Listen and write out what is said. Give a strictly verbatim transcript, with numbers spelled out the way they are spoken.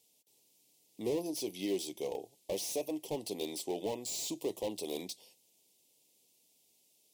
Millions of years ago, our seven continents were one supercontinent